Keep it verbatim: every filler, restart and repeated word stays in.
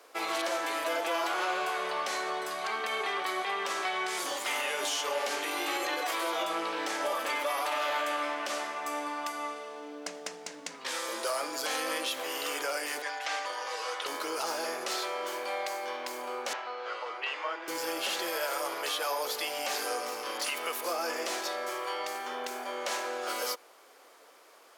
Aus diesem Tief befreit.